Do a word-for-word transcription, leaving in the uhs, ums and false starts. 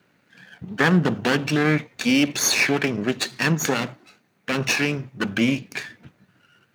Then the burglar keeps shooting which ends up puncturing the beak.